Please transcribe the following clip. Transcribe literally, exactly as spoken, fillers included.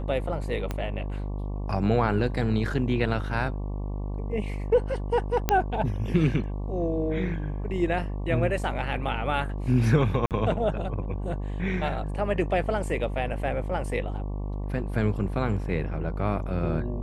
ไปฝรั่งเศสกับแฟนเนี่ยอ๋อเมื่อวานเลิกกันวันนี้คืนดีกันแล้วครับ โอ้ดีนะ ยังไม่ได้สั่งอาหารหมามา อ่าถ้าไม่ถึงไปฝรั่งเศสกับแฟนนะแฟนไปฝรั่งเศสเหรอครับแฟนแฟนเป็นคนฝรั่งเศสครับ แล้วก็เอโอ้อ